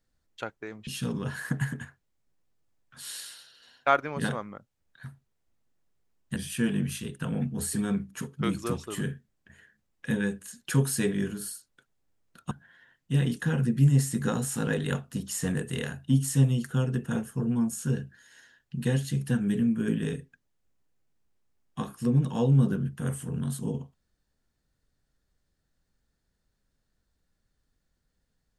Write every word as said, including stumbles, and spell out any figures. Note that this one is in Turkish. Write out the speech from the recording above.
Uçaktaymış. İnşallah. Derdim Ya, Osimhen ben. ya şöyle bir şey, tamam, Osimhen çok Çok büyük zor soru. topçu. Evet, çok seviyoruz. Ya Icardi bir nesli Galatasaraylı yaptı iki senede ya. İlk sene Icardi performansı gerçekten benim böyle aklımın almadığı bir performans o.